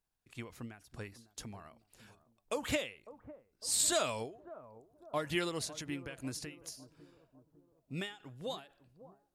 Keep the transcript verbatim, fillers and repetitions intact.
pick you up from Matt's place tomorrow. Okay, so our dear little sister being back in the States, Matt, what